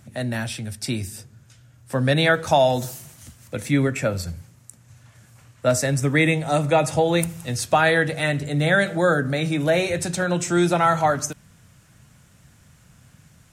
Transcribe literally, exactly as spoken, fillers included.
and gnashing of teeth. For many are called, but few are chosen. Thus ends the reading of God's holy, inspired, and inerrant word. May he lay its eternal truths on our hearts.